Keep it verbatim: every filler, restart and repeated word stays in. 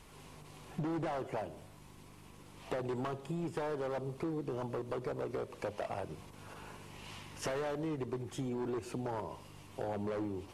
diudahkan dan dimaki saya dalam tu dengan berbagai-bagai perkataan. Saya ni dibenci oleh semua orang Melayu.